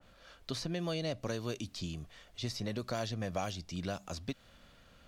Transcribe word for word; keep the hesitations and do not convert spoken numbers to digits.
To se mimo jiné projevuje i tím, že si nedokážeme vážit jídla a zbyt